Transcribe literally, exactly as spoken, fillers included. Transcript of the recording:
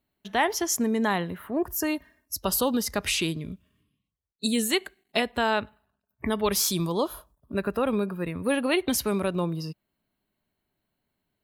Рождаемся с номинальной функцией способность к общению. И язык — это набор символов, на котором мы говорим. Вы же говорите на своем родном языке.